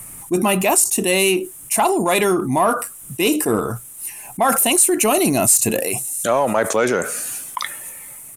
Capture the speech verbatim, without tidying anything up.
with my guest today, travel writer Mark Baker. Mark, thanks for joining us today. Oh, my pleasure.